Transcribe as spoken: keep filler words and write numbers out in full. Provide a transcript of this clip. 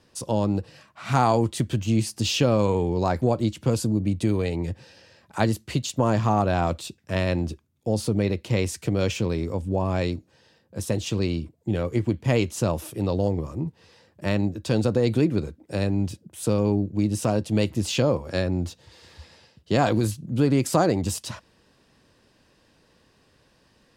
on how to produce the show, like what each person would be doing. I just pitched my heart out and also made a case commercially of why essentially, you know, it would pay itself in the long run. And it turns out they agreed with it. And so we decided to make this show. And yeah, it was really exciting. Just